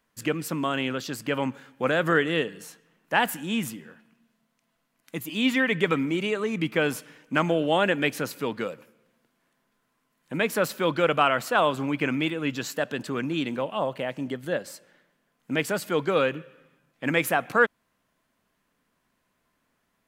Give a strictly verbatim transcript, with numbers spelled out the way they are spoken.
Let's give them some money. Let's just give them whatever it is. That's easier. It's easier to give immediately because, number one, it makes us feel good. It makes us feel good about ourselves when we can immediately just step into a need and go, oh, okay, I can give this. It makes us feel good, and it makes that person